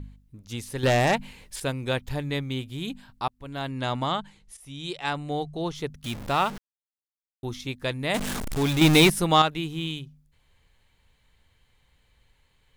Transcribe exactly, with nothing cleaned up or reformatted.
जिसलै संगठन ने मिगी अपना नमां सी ऐम्म ओ घोशत कीता, खुशी कन्नै फुल्ली नेईं समाऽ दी ही।